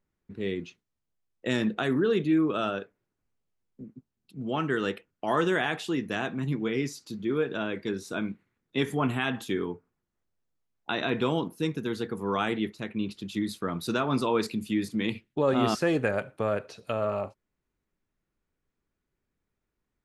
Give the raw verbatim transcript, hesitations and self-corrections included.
page. And I really do uh, wonder, like, are there actually that many ways to do it? Because uh, I'm, if one had to, I, I don't think that there's like a variety of techniques to choose from. So that one's always confused me. Well, you uh, say that, but uh,